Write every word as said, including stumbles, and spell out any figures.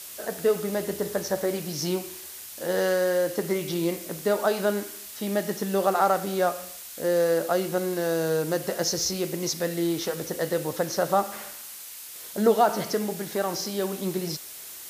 أبدأوا بمادة الفلسفة ريفيزيو أه تدريجيا. أبدأوا أيضا في مادة اللغة العربية أه أيضا أه مادة أساسية بالنسبة لشعبة الأدب والفلسفة. اللغات يهتموا بالفرنسية والإنجليزية.